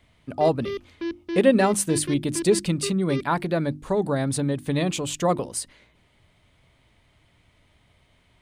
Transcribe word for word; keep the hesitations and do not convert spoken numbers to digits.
in Albany. It announced this week it's discontinuing academic programs amid financial struggles.